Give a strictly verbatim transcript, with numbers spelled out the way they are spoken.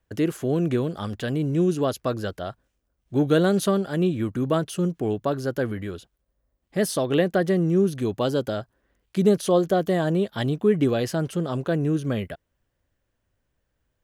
खातीर फोन घेवन आमच्यांनी न्यूज वाचपाक जाता, गुगलांतसोन आनी युट्युबांतसून पळोवपाक जाता विडियोज. हें सोगलें ताचें न्यूज घेवपा जाता, कितें चोलता तें आनी आनीकूय डिव्हायसांतसून आमकां न्यूज मेळटा.